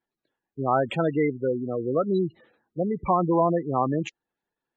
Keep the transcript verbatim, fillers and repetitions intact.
You know, I kind of gave the, you know, well, let me let me ponder on it. You know, I'm interested.